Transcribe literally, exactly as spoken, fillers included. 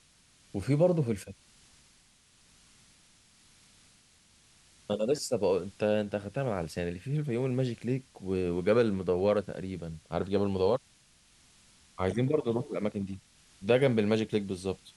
وفي برضه في الفن. انا لسه بقول انت انت اخدتها من على لساني، اللي في في الفيوم الماجيك ليك و- وجبل المدورة تقريبا، عارف جبل المدورة؟ عايزين برضه نروح الاماكن دي. ده جنب الماجيك ليك بالظبط.